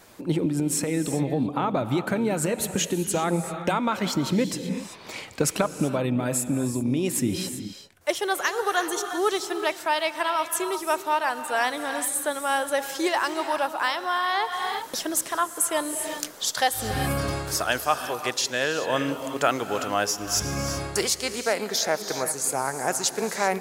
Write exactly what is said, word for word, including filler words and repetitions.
nicht um diesen Sale drumherum. Aber wir können ja selbstbestimmt sagen, da mache ich nicht mit. Das klappt nur bei den meisten nur so mäßig. Ich finde das Angebot an sich gut. Ich finde, Black Friday kann aber auch ziemlich überfordernd sein. Ich meine, es ist dann immer sehr viel Angebot auf einmal. Ich finde, es kann auch ein bisschen stressen. Es ist einfach, geht schnell und gute Angebote meistens. Also ich gehe lieber in Geschäfte, muss ich sagen. Also ich bin kein